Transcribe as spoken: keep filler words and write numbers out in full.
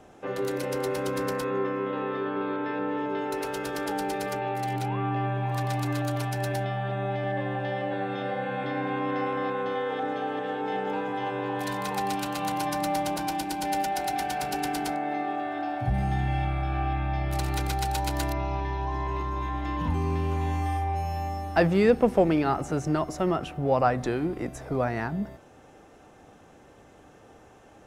I view the performing arts as not so much what I do, it's who I am.